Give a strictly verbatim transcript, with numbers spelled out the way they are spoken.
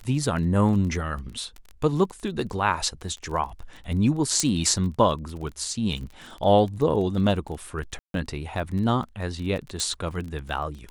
These are known germs. But look through the glass at this drop, and you will see some bugs worth seeing, although the medical fraternity have not as yet discovered their value.